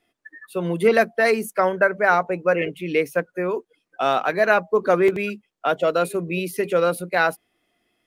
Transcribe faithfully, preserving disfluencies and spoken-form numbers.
सो मुझे लगता है इस काउंटर पे आप एक बार एंट्री ले सकते हो। अगर आपको कभी भी चौदह सौ बीस से चौदह सौ के आस